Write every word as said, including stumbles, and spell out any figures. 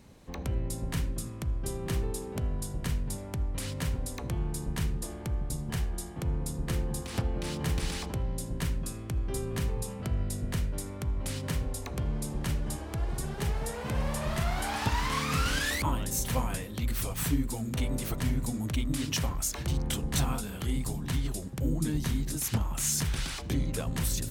Verfügung gegen die Vergnügung und gegen jeden Spaß. Die totale Regulierung ohne jedes Maß. Bilder muss jetzt